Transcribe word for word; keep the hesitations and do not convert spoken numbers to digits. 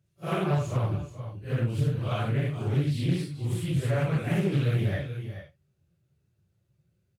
جب مجھے دکان میں کوئی چیز اس کی جگہ پر نہیں مل رہی ہے